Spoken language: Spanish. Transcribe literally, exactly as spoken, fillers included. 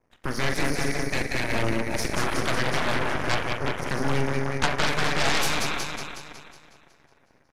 Pues yo sí, sí, sí, que psicológicamente, muy, muy, muy